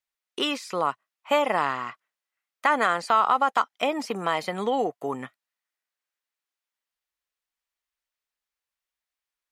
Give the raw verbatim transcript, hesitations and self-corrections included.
Isla, herää. Tänään saa avata ensimmäisen luukun.